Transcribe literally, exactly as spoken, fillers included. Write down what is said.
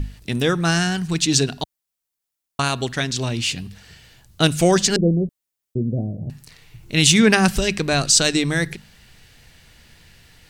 In their mind, which is an Bible translation, unfortunately, they miss God. And as you and I think about, say, the American,